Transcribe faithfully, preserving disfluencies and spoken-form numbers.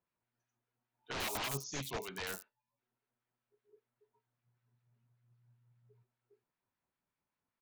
There are a lot of seats over there.